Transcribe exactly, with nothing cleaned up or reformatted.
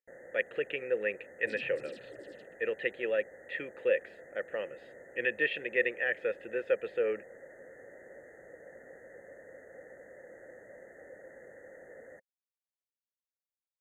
by clicking the link in the show notes. It'll take you like two clicks, I promise. In addition to getting access to this episode,